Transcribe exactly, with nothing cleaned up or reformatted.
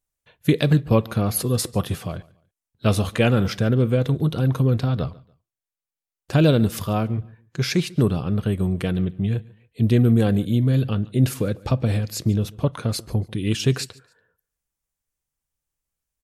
wie Apple Podcasts oder Spotify. Lass auch gerne eine Sternebewertung und einen Kommentar da. Teile deine Fragen, Geschichten oder Anregungen gerne mit mir, indem du mir eine E-Mail an info at papaherz Bindestrich podcast punkt de schickst